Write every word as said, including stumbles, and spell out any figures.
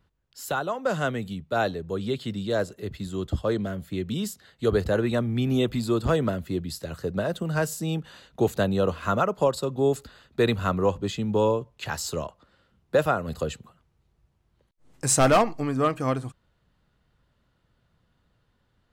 سلام به همگی. بله، با یکی دیگه از اپیزودهای منفی بیست یا بهتره بگم مینی اپیزودهای منفی بیست در خدمتتون هستیم. گفتنی‌ها رو همه رو پارسا گفت، بریم همراه بشیم با کسرا. بفرمایید، خواهش میکنم. سلام، امیدوارم که حالتون